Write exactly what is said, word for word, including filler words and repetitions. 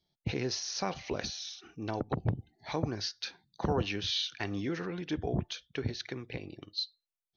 He is selfless, noble, honest, courageous, and usually devoted to his companions.